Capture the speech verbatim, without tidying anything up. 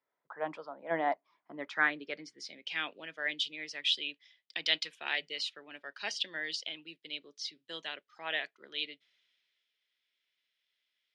credentials on the internet and they're trying to get into the same account. One of our engineers actually identified this for one of our customers, and we've been able to build out a product related